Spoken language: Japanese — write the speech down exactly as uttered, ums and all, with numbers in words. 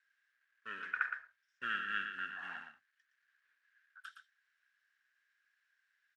うんうんうんうん